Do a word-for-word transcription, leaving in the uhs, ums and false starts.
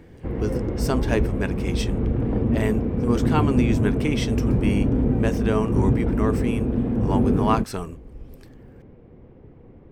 with some type of medication. And the most commonly used medications would be methadone or buprenorphine, along with naloxone.